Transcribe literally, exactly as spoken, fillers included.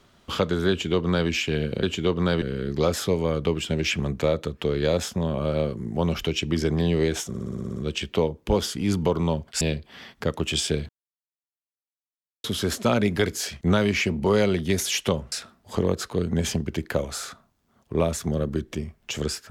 ha de ze će dobiti najviše, će dobiti najviše glasova, dobiti najviše mandata, to je jasno. A ono što će biti zanimljivo je da će to postizborno, kako će se su se stari Grci najviše bojali jest što? U Hrvatskoj ne smije biti kaos. Vlast mora biti čvrsta.